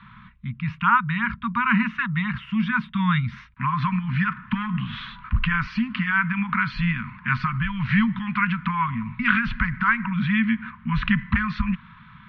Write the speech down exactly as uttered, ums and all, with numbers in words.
e que está aberto para receber sugestões. Nós vamos ouvir a todos, porque é assim que é a democracia, é saber ouvir o contraditório e respeitar, inclusive, os que pensam